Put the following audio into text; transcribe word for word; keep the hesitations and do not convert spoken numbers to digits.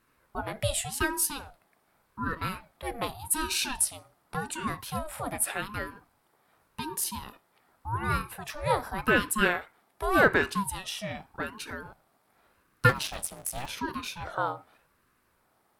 我们必须相信，我们对每一件事情都具有天赋的才能，并且无论付出任何代价，都要把这件事完成。当事情结束的时候，